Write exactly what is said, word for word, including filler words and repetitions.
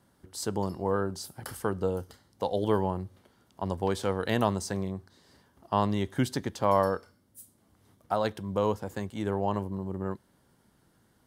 sibilant words. I preferred the, the older one on the voiceover and on the singing. On the acoustic guitar, I liked them both. I think either one of them would have been